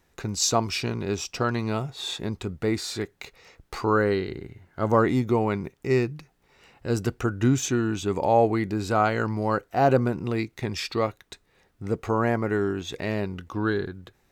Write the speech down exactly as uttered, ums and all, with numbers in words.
Consumption is turning us into basic prey of our ego and id, as the producers of all we desire more adamantly construct the parameters and grid.